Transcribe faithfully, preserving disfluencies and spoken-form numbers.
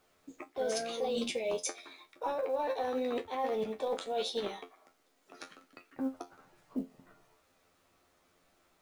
Let's play trade. Right, right, um, Alan, dog's right here.